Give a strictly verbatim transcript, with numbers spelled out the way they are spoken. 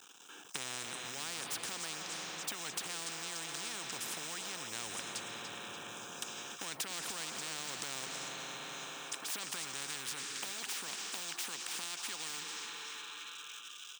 and why it's coming to a town near you before you know it. I want to talk right now about something that is an ultra, ultra popular